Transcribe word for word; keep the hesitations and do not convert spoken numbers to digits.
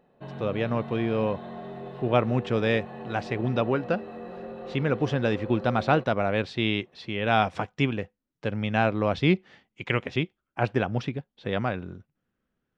Todavía no he podido jugar mucho de la segunda vuelta. Sí me lo puse en la dificultad más alta para ver si, si era factible terminarlo así. Y creo que sí. Haz de la música se llama el,